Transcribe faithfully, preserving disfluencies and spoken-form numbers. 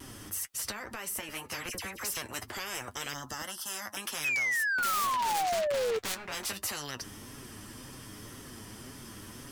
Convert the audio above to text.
Start by saving thirty-three percent with Prime on all body care and candles. Then get a bunch of tulips.